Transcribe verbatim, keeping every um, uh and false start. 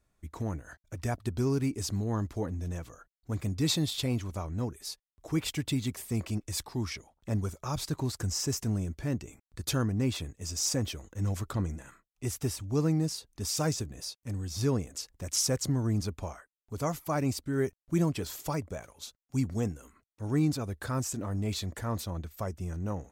Corner. Adaptability is more important than ever. When conditions change without notice, quick strategic thinking is crucial. And with obstacles consistently impending, determination is essential in overcoming them. It's this willingness, decisiveness, and resilience that sets Marines apart. With our fighting spirit, we don't just fight battles, we win them. Marines are the constant our nation counts on to fight the unknown.